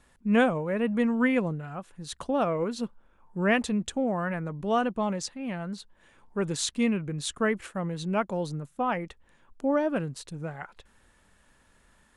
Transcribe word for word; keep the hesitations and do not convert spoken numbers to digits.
No, it had been real enough. His clothes, rent and torn, and the blood upon his hands, where the skin had been scraped from his knuckles in the fight, bore evidence to that.